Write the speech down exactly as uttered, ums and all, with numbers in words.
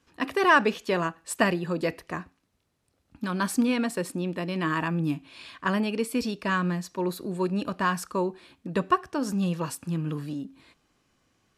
A která by chtěla starýho dětka? No, nasmějeme se s ním tedy náramně, ale někdy si říkáme spolu s úvodní otázkou, kdo pak to z něj vlastně mluví.